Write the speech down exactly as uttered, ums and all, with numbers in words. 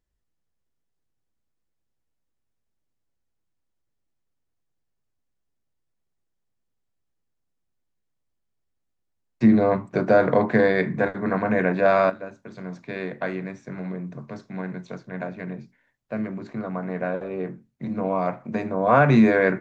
Sí, no, total, o que de alguna manera ya las personas que hay en este momento, pues como en nuestras generaciones, también busquen la manera de innovar, de innovar y de ver